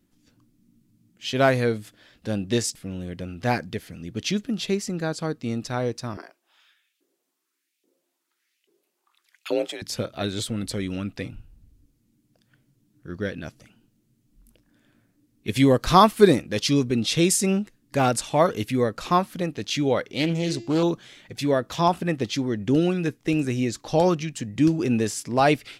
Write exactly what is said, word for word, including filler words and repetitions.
Should I have done this differently or done that differently? But you've been chasing God's heart the entire time. I want you to tell, I just want to tell you one thing. Regret nothing. If you are confident that you have been chasing God's heart, if you are confident that you are in his will, if you are confident that you are doing the things that he has called you to do in this life,